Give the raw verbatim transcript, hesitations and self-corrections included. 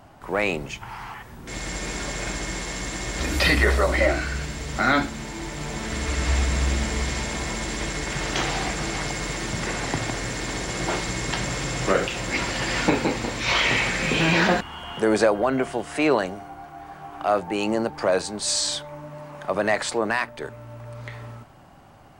Grange. Take it from him, huh? Right. There was that wonderful feeling of being in the presence of an excellent actor.